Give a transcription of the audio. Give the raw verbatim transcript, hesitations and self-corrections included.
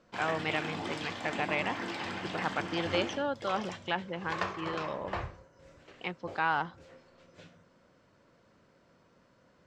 hago meramente en nuestra carrera. Y pues a partir de eso, todas las clases han sido enfocadas